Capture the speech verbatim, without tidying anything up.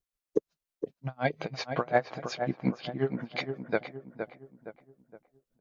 Night is bright, keeping here and keeping the